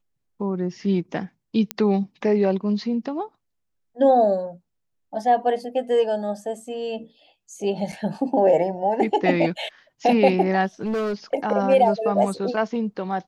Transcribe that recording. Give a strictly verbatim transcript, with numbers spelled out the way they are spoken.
Pobrecita. ¿Y tú? ¿Te dio algún síntoma? No, o sea, por eso es que te digo, no sé si, si era inmune. Sí, te dio. Sí, eras los, Este, ah, mira, los me famosos pasó- asintomáticos.